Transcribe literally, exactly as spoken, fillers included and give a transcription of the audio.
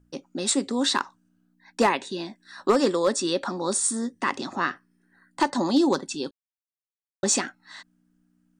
也没睡多少。第二天，我给罗杰·彭罗斯打电话，他同意我的结果。我想，